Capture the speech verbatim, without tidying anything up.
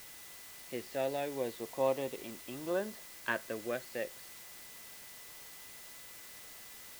His solo was recorded in England at the Wessex